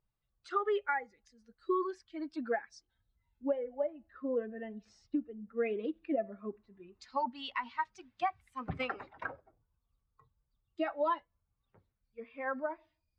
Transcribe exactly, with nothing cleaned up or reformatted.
Toby Isaacs is the coolest kid at Degrassi. Way, way cooler than any stupid grade eight could ever hope to be. Toby, I have to get something. Get what? Your hairbrush?